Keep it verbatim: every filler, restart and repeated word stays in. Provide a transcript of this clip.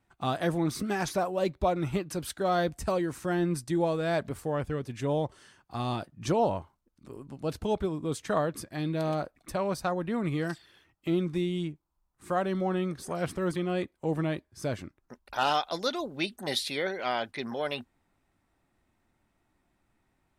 Uh, everyone smash that like button, hit subscribe, tell your friends, do all that before I throw it to Joel. Uh, Joel, let's pull up those charts and uh, tell us how we're doing here in the Friday morning slash Thursday night overnight session. Uh, a little weakness here. Uh, good morning.